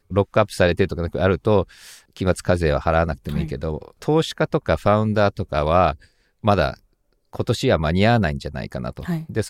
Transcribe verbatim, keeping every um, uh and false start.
ロックアップされてるとかあると期末課税は払わなくてもいいけど、はい、投資家とかファウンダーとかはまだ今年は間に合わないんじゃないかなと、はい、で